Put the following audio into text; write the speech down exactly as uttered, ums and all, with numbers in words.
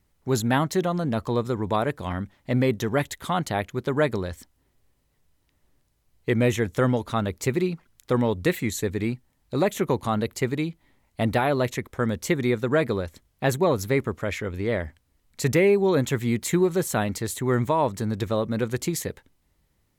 was mounted on the knuckle of the robotic arm and made direct contact with the regolith. It measured thermal conductivity, thermal diffusivity, electrical conductivity, and dielectric permittivity of the regolith, as well as vapor pressure of the air. Today, we'll interview two of the scientists who were involved in the development of the T S I P.